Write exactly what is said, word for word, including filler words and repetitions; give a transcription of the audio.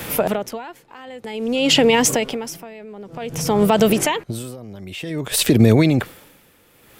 Wrocław, ale najmniejsze miasto, jakie ma swoje Monopoly, to są Wadowice. Zuzanna Misiejuk z firmy Winning.